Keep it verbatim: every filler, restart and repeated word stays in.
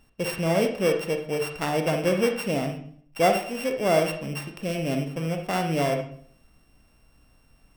The snowy kerchief was tied under her chin, just as it was when she came in from the farmyard.